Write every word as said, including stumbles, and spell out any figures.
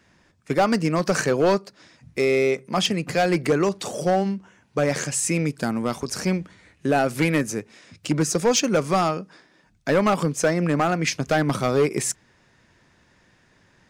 וגם מדינות אחרות, מה שנקרא לגלות חום ביחסים איתנו, ואנחנו צריכים להבין את זה. כי בסופו של דבר, היום אנחנו נמצאים למעלה משנתיים אחרי